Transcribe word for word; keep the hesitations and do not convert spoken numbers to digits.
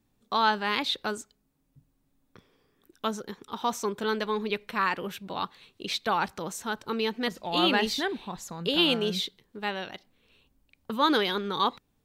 alvás az, az a haszontalan, de van, hogy a károsba is tartozhat, amiatt, mert az alvás én is, nem haszontalan. Én is, ve, ve, ve. Van olyan nap,